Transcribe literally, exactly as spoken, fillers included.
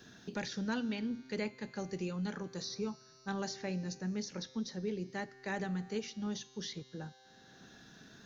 I personalment crec que caldria una rotació en les feines de més responsabilitat que ara mateix no és possible.